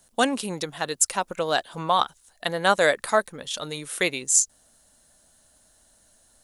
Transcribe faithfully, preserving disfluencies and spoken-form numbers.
One kingdom had its capital at Hamath, and another at Carchemish on the Euphrates.